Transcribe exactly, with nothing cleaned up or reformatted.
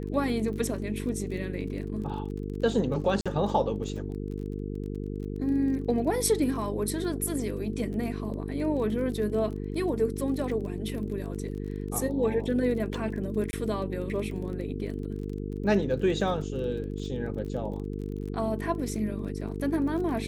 万一就不小心触及别人雷点了啊。但是你们关系很好都不行吗？嗯，我们关系挺好，我就是自己有一点内耗吧，因为我就是觉得，因为我对宗教是完全不了解，所以我是真的有点怕可能会触到比如说什么雷点的。那你的对象是信任何教吗？呃，他不信任何教，但他妈妈是